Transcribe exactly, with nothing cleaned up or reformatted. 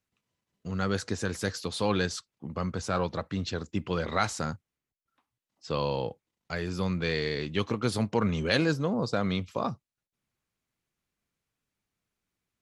una vez que es el sexto sol, es, va a empezar otra pinche tipo de raza. So, ahí es donde yo creo que son por niveles, ¿no? O sea, I mean, fuck.